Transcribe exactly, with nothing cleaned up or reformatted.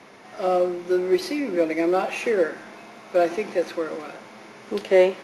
Uh, the receiving building, I'm not sure, but I think that's where it was. Okay.